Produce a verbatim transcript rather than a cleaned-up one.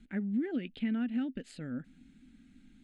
I really cannot help it, sir.